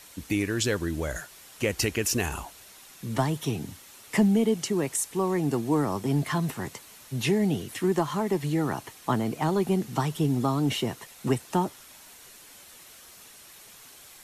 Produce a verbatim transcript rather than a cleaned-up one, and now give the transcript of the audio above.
Theaters everywhere. Get tickets now. Viking, committed to exploring the world in comfort. Journey through the heart of Europe on an elegant Viking longship with thought